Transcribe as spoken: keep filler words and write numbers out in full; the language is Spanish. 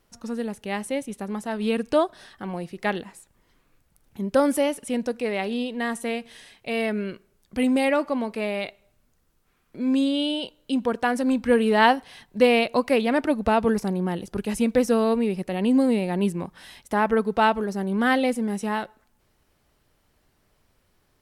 cosas de las que haces y estás más abierto a modificarlas. Entonces, siento que de ahí nace, eh, primero como que mi importancia, mi prioridad de, ok, ya me preocupaba por los animales, porque así empezó mi vegetarianismo y mi veganismo. Estaba preocupada por los animales, se me hacía